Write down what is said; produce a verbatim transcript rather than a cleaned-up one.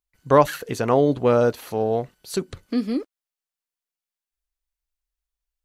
Broth is an old word for soup. Mm-hmm.